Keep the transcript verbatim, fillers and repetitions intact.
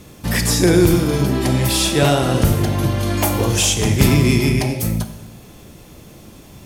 Yaktın eşya boş evi